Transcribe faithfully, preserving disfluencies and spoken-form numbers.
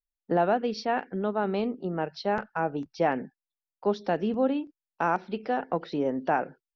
La va deixar novament i marxà a Abidjan, Costa d'Ivori, a Àfrica Occidental.